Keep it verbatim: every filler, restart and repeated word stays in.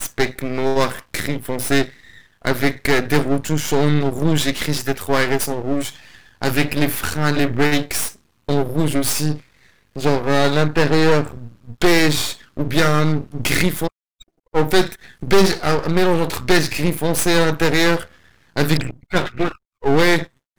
spec noir, crime foncé, avec euh, des retouches en rouge, écrit G T trois R S en rouge, avec les freins, les brakes en rouge aussi, genre à l'intérieur beige ou bien gris foncé. En fait, beige, un mélange entre beige gris foncé à l'intérieur, avec du carbone, ouais,